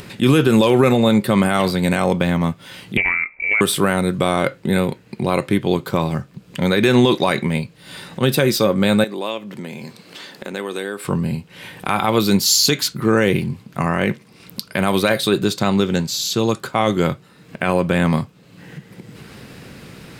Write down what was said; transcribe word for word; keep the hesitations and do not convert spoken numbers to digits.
You lived in low rental income housing in Alabama. You were surrounded by, you know, a lot of people of color. And they didn't look like me. Let me tell you something, man. They loved me. And they were there for me. I, I was in sixth grade, all right? And I was actually at this time living in Sylacauga, Alabama.